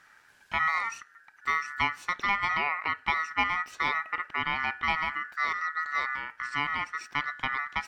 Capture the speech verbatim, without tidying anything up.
Además, desde el ciclo de Moore el país valencià incorpora la plena duta de la vegada zones històricament